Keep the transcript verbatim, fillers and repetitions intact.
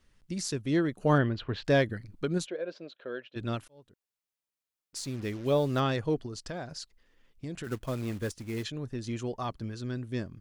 These severe requirements were staggering, but Mister Edison's courage did not falter. It seemed a well-nigh hopeless task. He entered upon the investigation with his usual optimism and vim.